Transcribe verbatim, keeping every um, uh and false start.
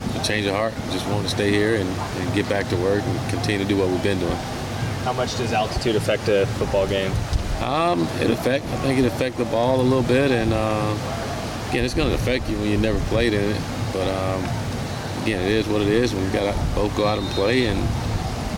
A change of heart. Just want to stay here and, and get back to work and continue to do what we've been doing. How much does altitude affect a football game? Um, it affect. I think it affect the ball a little bit, and uh, again, it's going to affect you when you never played in it. But um, again, it is what it is. We've got to both go out and play and